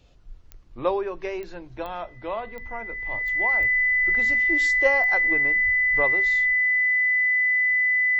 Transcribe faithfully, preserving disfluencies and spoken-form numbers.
Lower your gaze and guard, guard your private parts. Why? Because if you stare at women, brothers,